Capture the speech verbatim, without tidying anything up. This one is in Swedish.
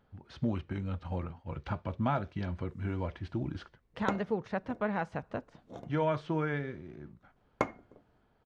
småhusbyggandet har, har tappat mark jämfört med hur det varit historiskt. Kan det fortsätta på det här sättet? Ja, alltså... Eh,